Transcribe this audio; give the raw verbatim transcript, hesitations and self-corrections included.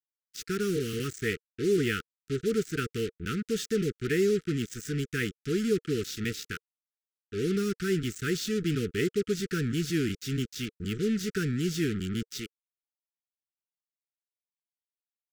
力を合わせ、王やプホルスらと何としてもプレーオフに進みたいと意欲を示した。オーナー会議最終日の米国時間にじゅういちにち、日本時間にじゅうににち。